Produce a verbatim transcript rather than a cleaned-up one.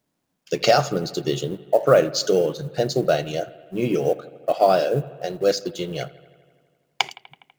The Kaufmann's division operated stores in Pennsylvania, New York, Ohio, and West Virginia.